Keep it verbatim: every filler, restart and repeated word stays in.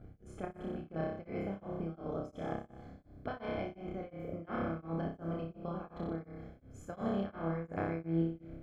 stress can be good. There is a healthy level of stress. But I think that it's not normal that so many people have to work so many hours every week